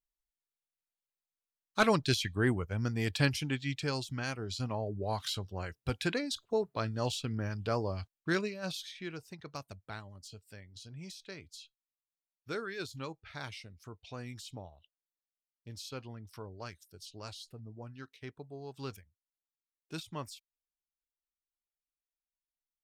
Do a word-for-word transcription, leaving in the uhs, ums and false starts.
I don't disagree with him, and the attention to details matters in all walks of life. But today's quote by Nelson Mandela really asks you to think about the balance of things, and he states, "There is no passion for playing small, in settling for a life that's less than the one you're capable of living." This month's